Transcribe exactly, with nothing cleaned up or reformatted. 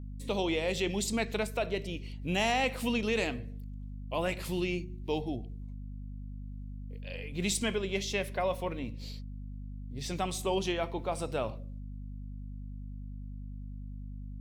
z toho je, že musíme trestat děti ne kvůli lidem, ale kvůli Bohu. Když jsme byli ještě v Kalifornii, když jsem tam sloužil jako kazatel,